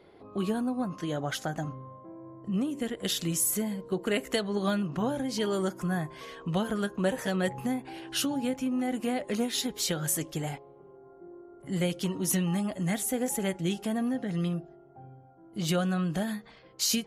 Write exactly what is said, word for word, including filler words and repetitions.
Уянып ынтыя башладым. Нидер эшлисе, күкрәктә булган бар җылылыкны, барлык мәрхәмәтне шул ятимнәргә өләшеп чыгасы килә. Ләкин үземнең нәрсәгә сәләтле икәнемне белмим. Җанымда чит